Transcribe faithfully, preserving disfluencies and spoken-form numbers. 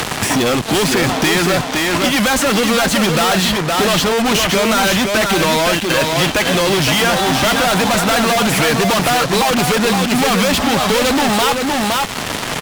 esse ano, com certeza, e diversas outras atividades que nós estamos buscando na área de tecnologia, de tecnologia para trazer para a cidade de Lauro de Freitas e botar Lauro de Freitas de uma vez por todas no mapa, no mapa